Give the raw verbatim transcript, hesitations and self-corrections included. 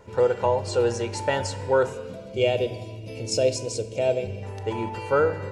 protocol. So is the expense worth the added conciseness of calving that you prefer?